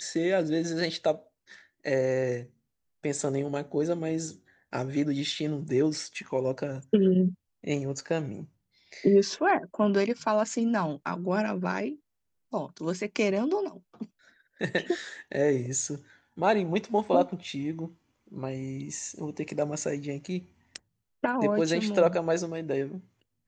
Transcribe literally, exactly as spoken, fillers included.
ser, às vezes a gente tá é, pensando em uma coisa, mas a vida, o destino, Deus te coloca Sim. em outro caminho. Isso é, quando ele fala assim, não, agora vai, ponto, você querendo ou não. É isso. Mari, muito bom falar contigo, mas eu vou ter que dar uma saidinha aqui. Tá Depois a gente ótimo. troca mais uma ideia, viu?